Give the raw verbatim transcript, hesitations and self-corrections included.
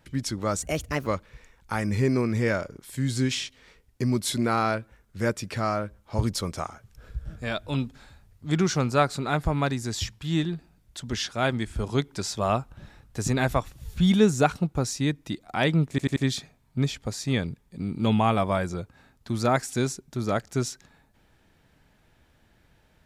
Spielzug war es echt einfach ein Hin und Her, physisch, emotional, vertikal, horizontal. Ja, und wie du schon sagst, und einfach mal dieses Spiel zu beschreiben, wie verrückt es war, da sind einfach viele Sachen passiert, die eigentlich nicht passieren, normalerweise. Du sagst es, du sagtest,